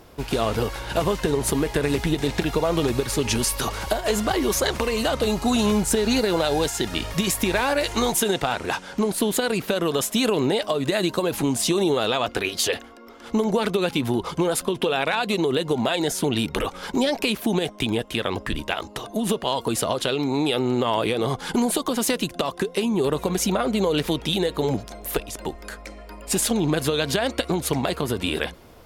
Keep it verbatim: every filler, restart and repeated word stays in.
Chiodo, a volte non so mettere le pile del telecomando nel verso giusto ah, e sbaglio sempre il lato in cui inserire una U S B. Di stirare non se ne parla, non so usare il ferro da stiro né ho idea di come funzioni una lavatrice. Non guardo la tivù, non ascolto la radio e non leggo mai nessun libro. Neanche i fumetti mi attirano più di tanto. Uso poco i social, mi annoiano. Non so cosa sia TikTok e ignoro come si mandino le fotine con Facebook. Se sono in mezzo alla gente non so mai cosa dire.